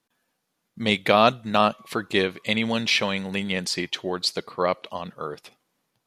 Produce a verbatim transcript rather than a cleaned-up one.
May God not forgive anyone showing leniency towards the corrupt on earth.